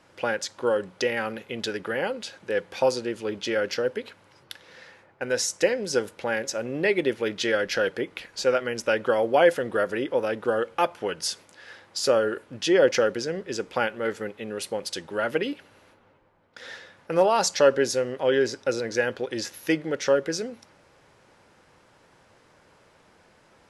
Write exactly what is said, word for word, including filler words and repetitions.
plants grow down into the ground. They're positively geotropic. And the stems of plants are negatively geotropic, so that means they grow away from gravity or they grow upwards. So geotropism is a plant movement in response to gravity. And the last tropism I'll use as an example is thigmotropism.